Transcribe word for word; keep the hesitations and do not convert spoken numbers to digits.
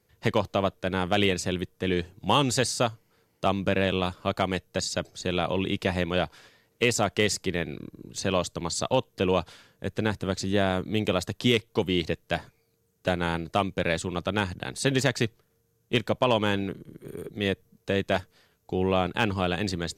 He kohtaavat tänään välienselvittely Mansessa, Tampereella, Hakamettässä. Siellä oli Ikäheimo ja Esa Keskinen selostamassa ottelua, että nähtäväksi jää minkälaista kiekkoviihdettä tänään Tampereen suunnalta nähdään. Sen lisäksi Ilkka Palomäen mietteitä kuullaan N H L ensimmäisestä